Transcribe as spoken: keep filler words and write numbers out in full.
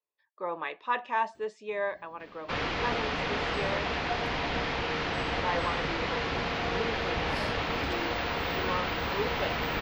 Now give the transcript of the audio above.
grow my podcast this year. I want to grow my presence this year. And I want to be able to communicate more open